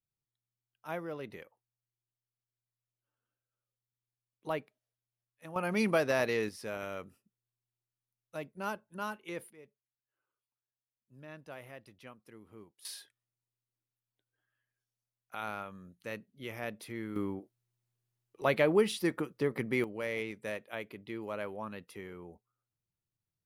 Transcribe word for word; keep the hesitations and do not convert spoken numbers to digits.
I really do. Like, and what I mean by that is, uh, like, not not if it meant I had to jump through hoops. Um, that you had to, like, I wish there could, there could be a way that I could do what I wanted to